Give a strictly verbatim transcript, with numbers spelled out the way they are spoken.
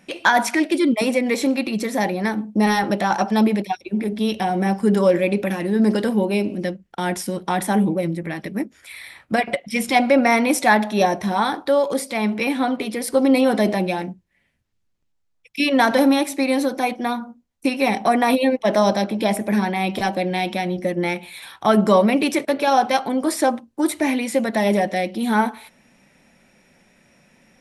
कि आजकल की जो नई जनरेशन की टीचर्स आ रही है ना, मैं बता अपना भी बता रही हूँ क्योंकि अ, मैं खुद ऑलरेडी पढ़ा रही हूँ, तो मेरे को तो हो गए मतलब आठ सौ आठ साल हो गए मुझे पढ़ाते हुए। बट जिस टाइम पे मैंने स्टार्ट किया था तो उस टाइम पे हम टीचर्स को भी नहीं होता इतना ज्ञान, क्योंकि ना तो हमें एक्सपीरियंस होता इतना, ठीक है, और ना ही हमें पता होता कि कैसे पढ़ाना है, क्या करना है, क्या नहीं करना है। और गवर्नमेंट टीचर का क्या होता है, उनको सब कुछ पहले से बताया जाता है कि हाँ